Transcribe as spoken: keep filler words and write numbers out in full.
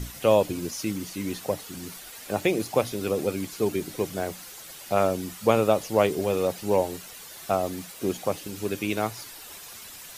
Derby with serious, serious questions. And I think there's questions about whether he'd still be at the club now. Um, whether that's right or whether that's wrong, um, those questions would have been asked.